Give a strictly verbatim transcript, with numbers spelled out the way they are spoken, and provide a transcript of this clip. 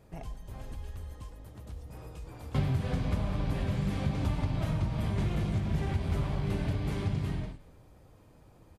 है।